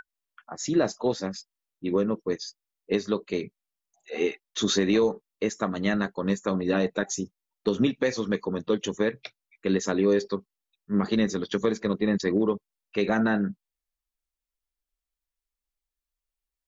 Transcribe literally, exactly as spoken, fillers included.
así las cosas, y bueno, pues es lo que eh, sucedió esta mañana con esta unidad de taxi. Dos mil pesos me comentó el chofer que le salió esto. Imagínense, los choferes que no tienen seguro, que ganan